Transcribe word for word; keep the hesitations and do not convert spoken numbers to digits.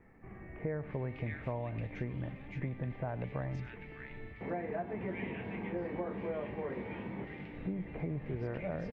carefully controlling the treatment deep inside the brain. Great, I think it's really worked well for you. These cases are, are